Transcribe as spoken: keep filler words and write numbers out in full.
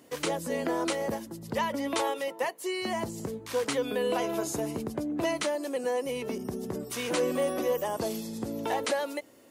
Yes, and I made a judging mommy, that's yes. Could you me life, I say, made an imminent, T V, make it a baby.